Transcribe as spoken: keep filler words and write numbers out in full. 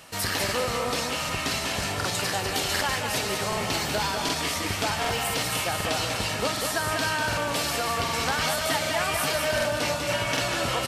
très beau. Quand tu traînes, tu traînes sur les grands boulevards, c'est pareil, c'est savoir. On s'en va, on s'en va, c'est bien.